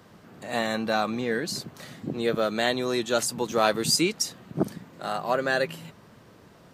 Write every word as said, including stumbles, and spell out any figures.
and uh, mirrors. And you have a manually adjustable driver's seat, uh, automatic